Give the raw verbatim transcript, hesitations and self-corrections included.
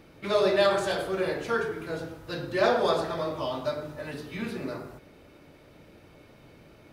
even though they never set foot in a church, because the devil has come upon them and is using them.